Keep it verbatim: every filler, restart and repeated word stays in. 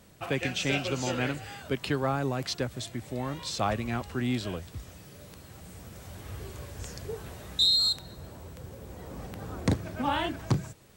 They can change the momentum, but Kirai, like Steffes before him, siding out pretty easily. One.